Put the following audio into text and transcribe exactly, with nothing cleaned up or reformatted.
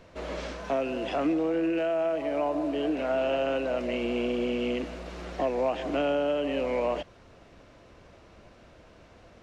الحمد لله رب العالمين الرحمن الرحيم